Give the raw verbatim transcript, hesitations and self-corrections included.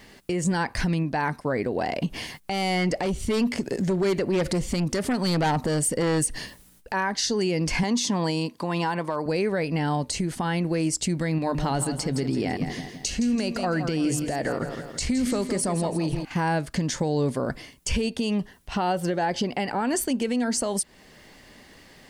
is not coming back right away. And I think the way that we have to think differently about this is actually intentionally going out of our way right now to find ways to bring more, more positivity, positivity in, in, to, to make, make our, our days, days better, better, to, to focus, focus on what we have control over, taking positive action, and honestly giving ourselves